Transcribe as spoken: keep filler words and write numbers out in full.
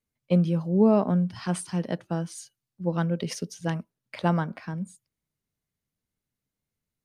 in die Ruhe und hast halt etwas, woran du dich sozusagen klammern kannst.